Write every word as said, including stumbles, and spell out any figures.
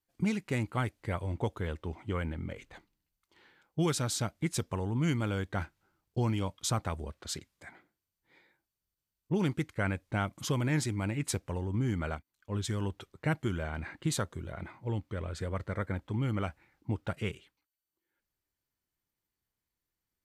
Melkein kaikkea on kokeiltu jo ennen meitä. U S A:ssa itsepalvelumyymälöitä on jo sata vuotta sitten. Luulin pitkään, että Suomen ensimmäinen itsepalvelumyymälä olisi ollut Käpylään, Kisakylään, olympialaisia varten rakennettu myymälä, mutta ei.